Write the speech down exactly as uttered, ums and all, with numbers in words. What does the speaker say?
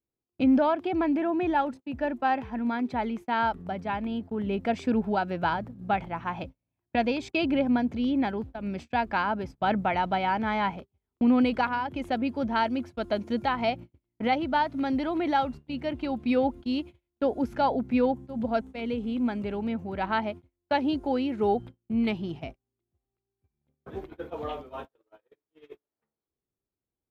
इंदौर के मंदिरों में लाउडस्पीकर पर हनुमान चालीसा बजाने को लेकर शुरू हुआ विवाद बढ़ रहा है। प्रदेश के गृह मंत्री नरोत्तम मिश्रा का अब इस पर बड़ा बयान आया है। उन्होंने कहा कि सभी को धार्मिक स्वतंत्रता है। रही बात मंदिरों में लाउडस्पीकर के उपयोग की, तो उसका उपयोग तो बहुत पहले ही मंदिरों में हो रहा है, कहीं कोई रोक नहीं है।